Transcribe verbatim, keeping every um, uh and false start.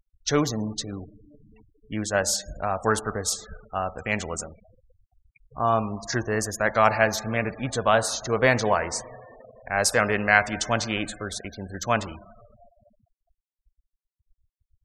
chosen to use us uh, for his purpose of evangelism. Um, the truth is, is that God has commanded each of us to evangelize, as found in Matthew twenty-eight, verse eighteen through twenty.